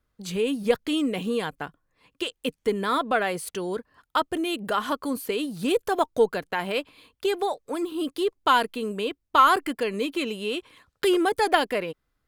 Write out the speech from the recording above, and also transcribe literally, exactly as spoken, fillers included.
مجھے یقین نہیں آتا کہ اتنا بڑا اسٹور اپنے گاہکوں سے یہ توقع کرتا ہے کہ وہ انہی کی پارکنگ میں پارک کرنے کے لیے قیمت ادا کریں۔